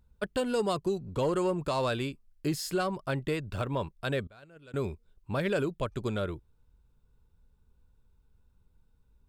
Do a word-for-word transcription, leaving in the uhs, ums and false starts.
చట్టంలో మాకు గౌరవం కావాలి, ఇస్లాం అంటే ధర్మం అనే బ్యానర్లను మహిళలు పట్టుకున్నారు.